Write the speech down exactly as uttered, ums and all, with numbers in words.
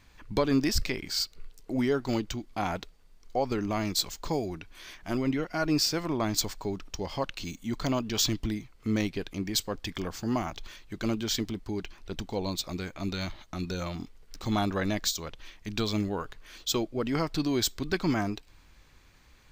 But in this case, we are going to add other lines of code, and when you're adding several lines of code to a hotkey, you cannot just simply make it in this particular format. You cannot just simply put the two colons and the and the and the um, command right next to it. It doesn't work. So what you have to do is put the command,